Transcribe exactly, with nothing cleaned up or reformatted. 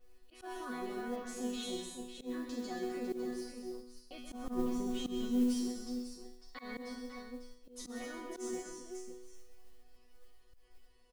Finally, relaxation, Huntington improves. It's a resumption amusement, and it's my own business.